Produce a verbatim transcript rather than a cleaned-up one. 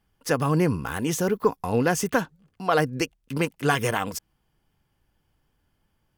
चबाउने मानिसहरूको औँलासित मलाई दिगमिग लागेर आउँछ।